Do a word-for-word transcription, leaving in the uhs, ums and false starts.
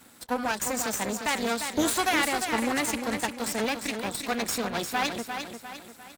como accesos sanitarios, uso de áreas comunes y contactos eléctricos, conexión Wi-Fi.